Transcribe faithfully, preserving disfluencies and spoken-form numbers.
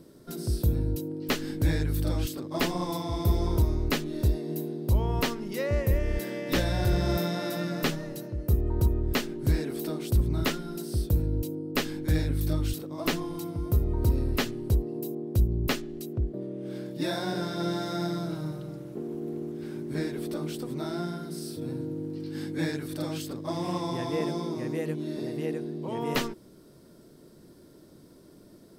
Верю в то, что он есть. Он есть. Я верю в то, что в нас свет. Верю в то, что он есть. Я верю в то, что в нас свет. Верю в то, что он. Я верю, я верю, я верю, я верю.